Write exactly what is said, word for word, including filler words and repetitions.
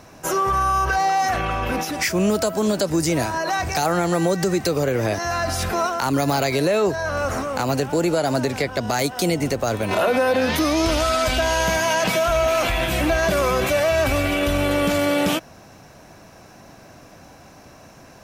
শূন্যতা পূর্ণতা বুঝি না, কারণ আমরা মধ্যবিত্ত ঘরের ভাই। আমরা মারা গেলেও আমাদের পরিবার আমাদেরকে একটা বাইক কিনে দিতে পারবে না।